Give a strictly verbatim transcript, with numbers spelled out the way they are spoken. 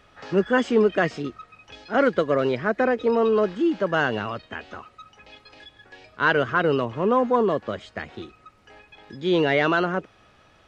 昔々あるところに働き者のじいとばあがおったと。ある春のほのぼのとした日、じいが山のは